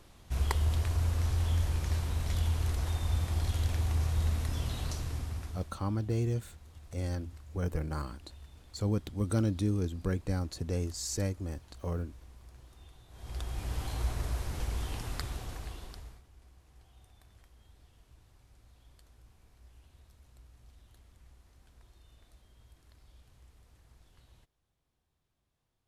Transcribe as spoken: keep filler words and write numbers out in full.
accommodative, and where they're not. So what we're going to do is break down today's segment, or